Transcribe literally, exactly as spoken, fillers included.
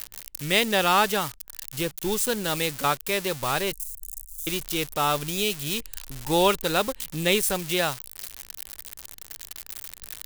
में नराज आं जे तुस नमें गाह्कै दे बारे च मेरी चेतावनियें गी गौरतलब नेईं समझेआ।